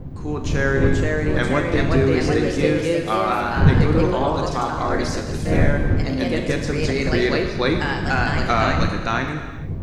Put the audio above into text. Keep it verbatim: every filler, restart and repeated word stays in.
Cool Charity, cool charity and what they and do what is they, they give, give uh, they go to all the top artists at the fair, and, and they get them to create a plate, uh, uh, like a diamond.